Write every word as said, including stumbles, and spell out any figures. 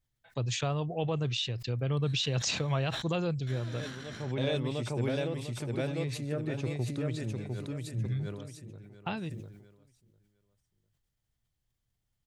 Bana şu an o, o bana bir şey atıyor. Ben ona bir şey atıyorum. Hayat buna döndü bir anda. Evet buna kabullenmiş işte. işte. Ben de yaşayacağım diye çok korktuğum için çok korktuğum için bilmiyorum aslında. Abi